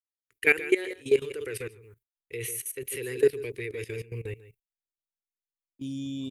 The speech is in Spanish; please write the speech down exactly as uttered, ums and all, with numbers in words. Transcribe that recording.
cambia y es otra persona. Es excelente su participación en Moon Knight. Y